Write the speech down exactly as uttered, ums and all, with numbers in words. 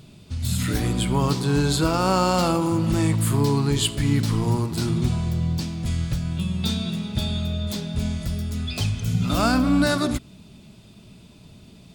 Strange what desire will make foolish people do. I've never